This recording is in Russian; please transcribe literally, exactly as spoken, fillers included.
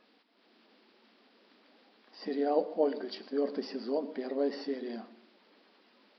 сериал ольга четвертый сезон первая серия